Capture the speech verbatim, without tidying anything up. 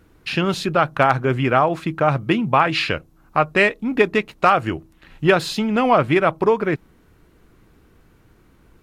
chance da carga viral ficar bem baixa, até indetectável, e assim não haver a progressão